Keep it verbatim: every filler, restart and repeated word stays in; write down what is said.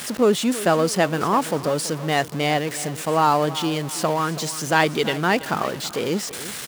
Suppose you fellows have an awful dose of mathematics and philology and so on, just as I did in my college days.